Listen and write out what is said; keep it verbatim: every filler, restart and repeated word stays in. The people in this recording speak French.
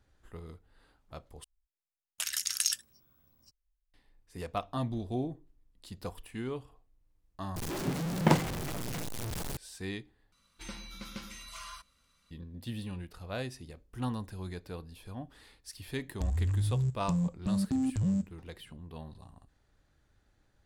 bah, pour... il n'y a pas un bourreau qui torture un. C'est une division du travail, c'est il y a plein d'interrogateurs différents, ce qui fait qu'en quelque sorte, par l'inscription de l'action dans un